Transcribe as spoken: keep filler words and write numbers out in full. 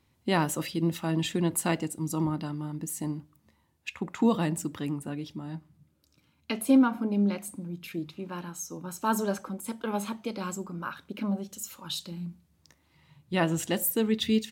ja, ist auf jeden Fall eine schöne Zeit jetzt im Sommer, da mal ein bisschen Struktur reinzubringen, sage ich mal. Erzähl mal von dem letzten Retreat. Wie war das so? Was war so das Konzept oder was habt ihr da so gemacht? Wie kann man sich das vorstellen? Ja, also das letzte Retreat